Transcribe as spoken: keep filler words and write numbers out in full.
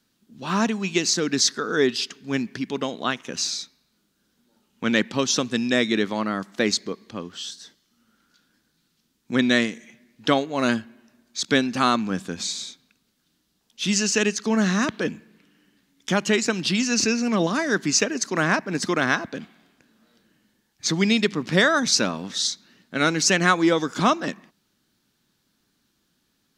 Why do we get so discouraged when people don't like us? When they post something negative on our Facebook post? When they don't want to spend time with us? Jesus said it's going to happen. Can I tell you something? Jesus isn't a liar. If he said it's going to happen, it's going to happen. So we need to prepare ourselves and understand how we overcome it.